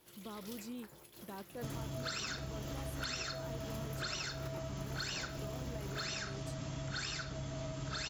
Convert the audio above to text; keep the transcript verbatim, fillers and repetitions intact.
बाबूजी, doctor party बढ़िया से आबि रहल छै। हमरा डर लागि रहल अछि।